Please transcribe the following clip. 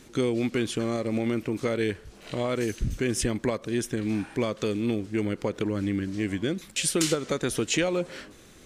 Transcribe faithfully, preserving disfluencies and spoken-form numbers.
Că un pensionar în momentul în care are pensia în plată, este în plată, nu eu mai poate lua nimeni, evident. Și solidaritatea socială,